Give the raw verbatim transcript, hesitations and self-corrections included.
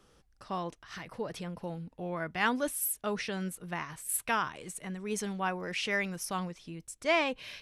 called 海阔天空 or Boundless Oceans, Vast Skies. And the reason why we're sharing the song with you today